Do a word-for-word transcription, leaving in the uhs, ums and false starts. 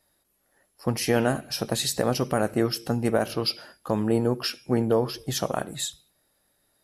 Funciona sota sistemes operatius tan diversos com Linux, Windows i Solaris.